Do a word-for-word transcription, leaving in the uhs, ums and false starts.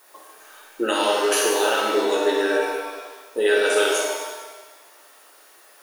نهار با شوهرم دوباره گرفت و یه غذا